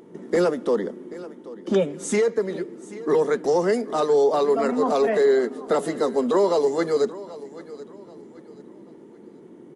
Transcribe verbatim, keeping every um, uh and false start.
En la Victoria. En la Victoria. ¿Quién? Siete millones. Los recogen a, lo, a, los narco, a los que trafican con droga, a los dueños de droga.